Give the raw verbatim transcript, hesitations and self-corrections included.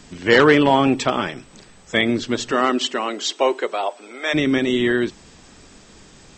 very long time. Things Mister Armstrong spoke about many, many years